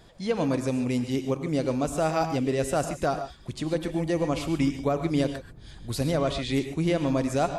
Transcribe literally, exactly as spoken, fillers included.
yiyamamariza mu murenge wa Rwimiyaga mu masaha ya mbere ya saa sita ku kibuga cy'urwunge rw'amashuri rwa Rwimiyaga. Gusa ntiyabashije kuhiyamamariza